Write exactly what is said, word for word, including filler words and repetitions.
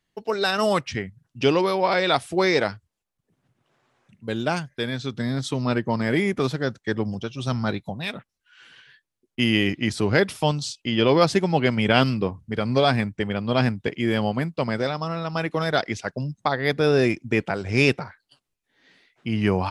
por la noche, yo lo veo a él afuera, ¿verdad? Tienen su, tienen su mariconerito, o sea que, que los muchachos usan mariconera. Y, y sus headphones, y yo lo veo así como que mirando, mirando a la gente, mirando a la gente, y de momento mete la mano en la mariconera y saca un paquete de, de tarjetas. Y yo,